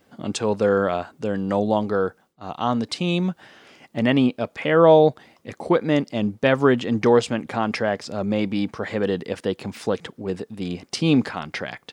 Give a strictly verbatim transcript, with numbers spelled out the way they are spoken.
until they're uh, they're no longer uh, on the team. And any apparel, equipment, and beverage endorsement contracts uh, may be prohibited if they conflict with the team contract.